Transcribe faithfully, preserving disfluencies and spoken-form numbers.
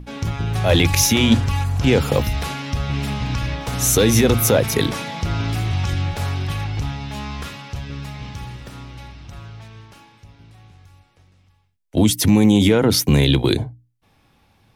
Алексей Пехов. Созерцатель. Пусть мы не яростные львы,